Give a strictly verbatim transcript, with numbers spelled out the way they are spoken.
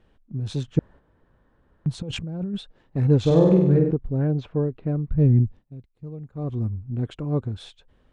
Missus Jones in such matters, and has already made the plans for a campaign at Killancodlem next August.